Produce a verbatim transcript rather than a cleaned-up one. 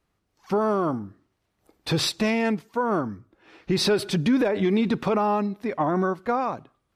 firm. To stand firm. He says to do that, you need to put on the armor of God.